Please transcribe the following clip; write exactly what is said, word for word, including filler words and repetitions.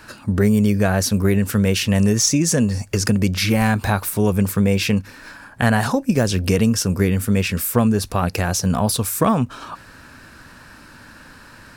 bringing you guys some great information. And this season is going to be jam-packed full of information. And I hope you guys are getting some great information from this podcast and also from